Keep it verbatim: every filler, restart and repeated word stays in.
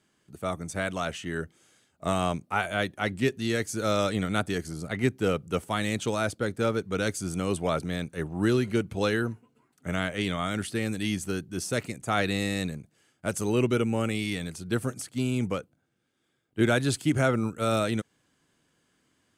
the Falcons had last year. Um, I, I, I get the X, uh, you know, not the X's. I get the the financial aspect of it, but X's and O's wise, man, a really good player. And I, you know, I understand that he's the, the second tight end, and that's a little bit of money, and it's a different scheme. But, dude, I just keep having, uh, you know,